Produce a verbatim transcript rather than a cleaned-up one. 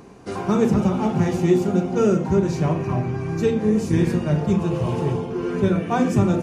他会常常安排学生的各科的小考，监督学生来订正考卷。所以呢，班上的